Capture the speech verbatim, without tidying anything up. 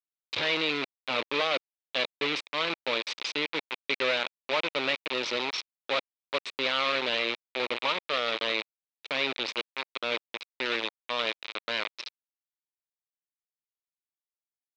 obtaining uh, blood at these time points to see if we can figure out what are the mechanisms, what, what's the R N A or the microRNA changes that happen over this period of time in the mouse.